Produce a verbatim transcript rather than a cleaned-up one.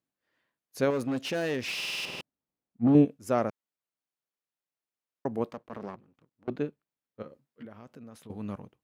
Це означає, що ми зараз робота парламенту буде е, лягати на слугу народу.